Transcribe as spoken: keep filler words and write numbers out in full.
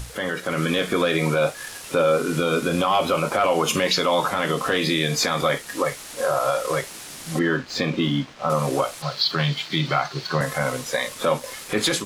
fingers kind of manipulating the, the, the, the knobs on the pedal, which makes it all kind of go crazy and sounds like, like, uh, like weird synthy, I don't know what, like strange feedback that's going kind of insane. So it's just